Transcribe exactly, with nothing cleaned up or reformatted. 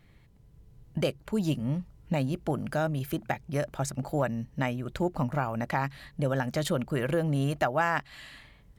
เด็กผู้หญิงในญี่ปุ่นก็มีฟีดแบ็กเยอะพอสมควรใน YouTube ของเรานะคะเดี๋ยววันหลังจะชวนคุยเรื่องนี้แต่ว่า